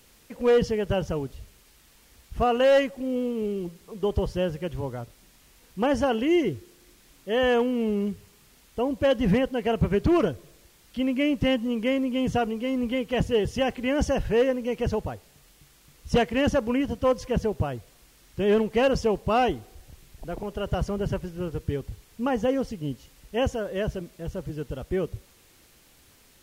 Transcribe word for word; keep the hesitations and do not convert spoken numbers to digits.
com o ex-secretário de Saúde, falei com o doutor César, que é advogado. Mas ali é um, tá um pé de vento naquela prefeitura que ninguém entende ninguém, ninguém sabe ninguém, ninguém quer ser. Se a criança é feia, ninguém quer ser o pai. Se a criança é bonita, todos querem ser o pai. Então eu não quero ser o pai da contratação dessa fisioterapeuta. Mas aí é o seguinte, essa, essa, essa fisioterapeuta,